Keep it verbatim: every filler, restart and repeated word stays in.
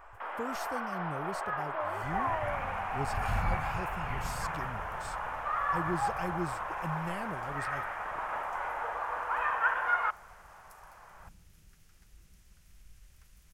First thing I noticed about you was how healthy your skin was. I was, I was enamored. I was like,